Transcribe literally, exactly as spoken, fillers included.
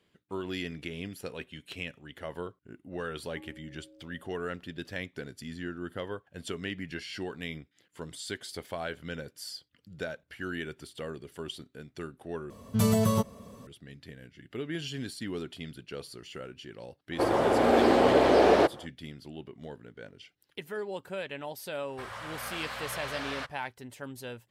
early in games that like you can't recover, whereas like if you just three quarter empty the tank, then it's easier to recover. And so maybe just shortening from six to five minutes that period at the start of the first and third quarter, just maintain energy. But it'll be interesting to see whether teams adjust their strategy at all based on this. Altitude teams a little bit more of an advantage. It very well could, and also we'll see if this has any impact in terms of